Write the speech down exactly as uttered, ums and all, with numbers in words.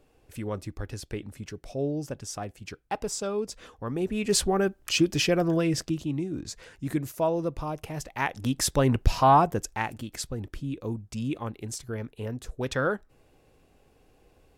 If you want to participate in future polls that decide future episodes, or maybe you just want to shoot the shit on the latest geeky news, you can follow the podcast at GeekSplainedPod. That's at GeekSplainedPod on Instagram and Twitter.